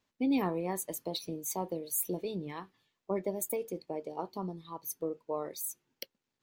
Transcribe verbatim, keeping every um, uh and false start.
Many areas, especially in southern Slovenia, were devastated by the Ottoman-Habsburg Wars.